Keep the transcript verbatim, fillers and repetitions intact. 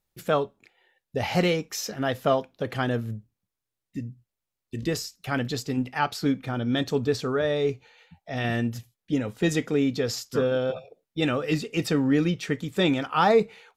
felt the headaches, and I felt the kind of the, the dis kind of just in absolute kind of mental disarray, and you know, physically just uh, you know, it's it's a really tricky thing. And I